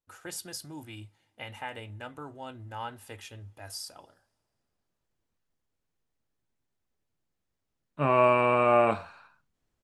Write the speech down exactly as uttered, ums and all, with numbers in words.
Christmas movie and had a number one nonfiction bestseller? Uh,